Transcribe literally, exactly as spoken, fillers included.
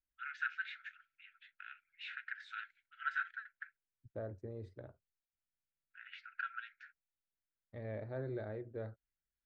ما سألتكش مش أولمبية، مش مش فاكر السؤال وأنا سألتك. ما سألتنيش لا. ماشي، طب كمل أنت. آه، هل اللعيب ده